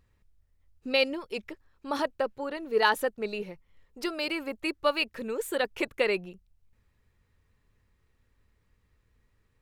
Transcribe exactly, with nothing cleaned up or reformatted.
ਮੈਨੂੰ ਇੱਕ ਮਹੱਤਵਪੂਰਨ ਵਿਰਾਸਤ ਮਿਲੀ ਹੈ ਜੋ ਮੇਰੇ ਵਿੱਤੀ ਭਵਿੱਖ ਨੂੰ ਸੁਰੱਖਿਅਤ ਕਰੇਗੀ।